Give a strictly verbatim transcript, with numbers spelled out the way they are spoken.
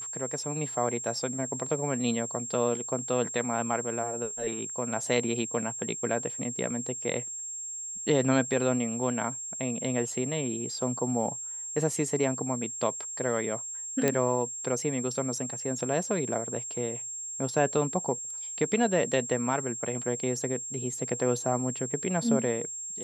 creo que son mis favoritas. Soy, me comporto como el niño con todo, el- con todo el tema de Marvel, la verdad, y con las series y con las películas, definitivamente que eh, no me pierdo ninguna en, en el cine y son como, esas sí serían como mi top, creo yo. Pero, pero sí, mi gusto no se encasilla en solo eso y la verdad es que me gusta de todo un poco. ¿Qué opinas de, de, de Marvel, por ejemplo? Ya que dijiste que dijiste que te gustaba mucho. ¿Qué opinas sobre